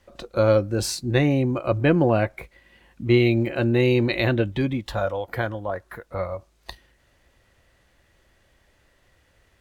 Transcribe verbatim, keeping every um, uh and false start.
Uh, this name Abimelech being a name and a duty title, kind of like uh,